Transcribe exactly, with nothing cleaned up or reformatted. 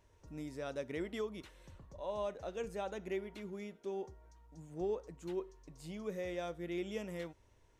इतनी ज़्यादा ग्रेविटी होगी, और अगर ज़्यादा ग्रेविटी हुई तो वो जो जीव है या फिर एलियन है